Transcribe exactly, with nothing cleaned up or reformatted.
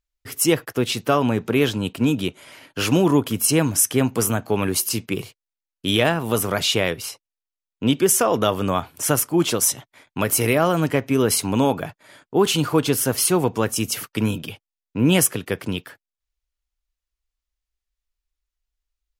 тех, кто читал мои прежние книги, жму руки тем, с кем познакомлюсь теперь. Я возвращаюсь. Не писал давно, соскучился. Материала накопилось много. Очень хочется все воплотить в книги. Несколько книг.